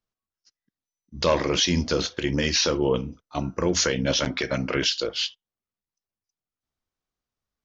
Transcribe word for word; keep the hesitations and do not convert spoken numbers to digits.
Dels recintes primer i segon amb prou feines en queden restes.